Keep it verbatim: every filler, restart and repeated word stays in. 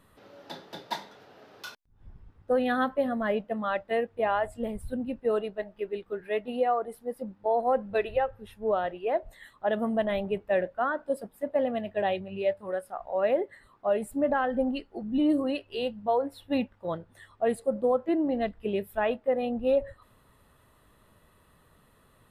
तो यहाँ पे हमारी टमाटर, प्याज, लहसुन की प्योरी बनके बिल्कुल रेडी है और इसमें से बहुत बढ़िया खुशबू आ रही है। और अब हम बनाएंगे तड़का। तो सबसे पहले मैंने कढ़ाई में लिया थोड़ा सा ऑयल और इसमें डाल देंगी उबली हुई एक बाउल स्वीट कॉर्न और इसको दो तीन मिनट के लिए फ्राई करेंगे।